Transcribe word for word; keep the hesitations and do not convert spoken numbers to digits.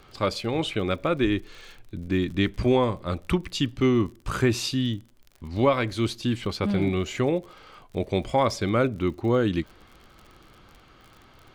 s'il n'y en a pas des, des, des points un tout petit peu précis, voire exhaustifs sur certaines mmh. notions, on comprend assez mal de quoi il est.